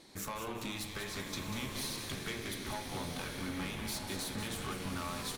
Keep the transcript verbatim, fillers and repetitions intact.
Follow these basic techniques, the biggest problem that remains is misrecognized